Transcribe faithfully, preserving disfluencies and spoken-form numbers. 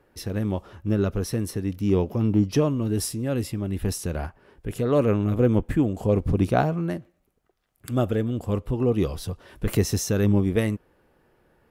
Saremo nella presenza di Dio quando il giorno del Signore si manifesterà, perché allora non avremo più un corpo di carne, ma avremo un corpo glorioso, perché se saremo viventi